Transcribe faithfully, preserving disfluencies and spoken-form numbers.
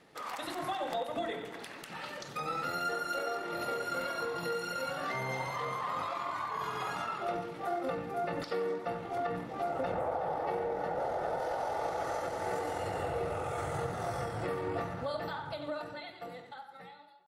This is our final call for boarding. Woke up in Brooklyn with a